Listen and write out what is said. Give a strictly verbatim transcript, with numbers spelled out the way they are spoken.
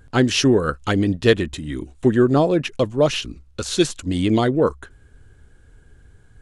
I'm sure I'm indebted to you for your knowledge of Russian. Assist me in my work.